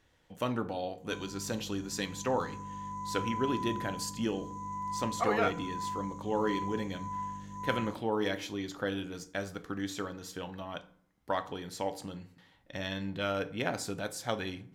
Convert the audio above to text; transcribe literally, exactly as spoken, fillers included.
Thunderball that was essentially the same story. So he really did kind of steal some story oh, yeah. ideas from McClory and Whittingham. Kevin McClory actually is credited as, as the producer on this film, not Broccoli and Saltzman. And uh, yeah, so that's how they